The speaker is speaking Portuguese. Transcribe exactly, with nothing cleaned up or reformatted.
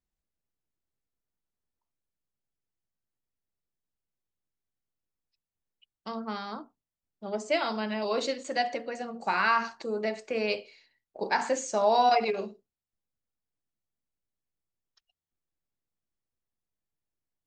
Aham. Então você ama, né? Hoje você deve ter coisa no quarto, deve ter co- acessório.